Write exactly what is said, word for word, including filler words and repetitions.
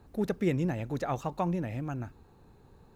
กูจะเปลี่ยนที่ไหนอะกูจะเอาเข้ากล้องที่ไหนให้มันอะ